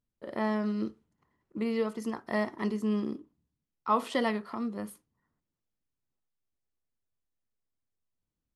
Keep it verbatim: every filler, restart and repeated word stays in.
ähm, wie du auf diesen, äh, an diesen Aufsteller gekommen bist.